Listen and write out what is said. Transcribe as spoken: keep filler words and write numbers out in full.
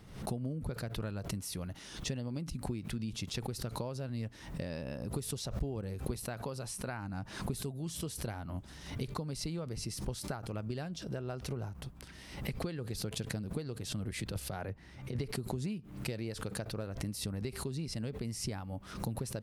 comunque catturare l'attenzione. Cioè nel momento in cui tu dici c'è questa cosa, eh, questo sapore, questa cosa strana, questo gusto strano, è come se io avessi spostato la bilancia dall'altro lato. È quello che sto cercando, è quello che sono riuscito a fare, ed è così che riesco a catturare l'attenzione. Ed è così, se noi pensiamo con questa